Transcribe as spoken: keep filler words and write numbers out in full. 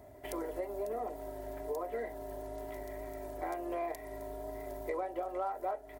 sort of thing, you know, water. And uh, he went on like that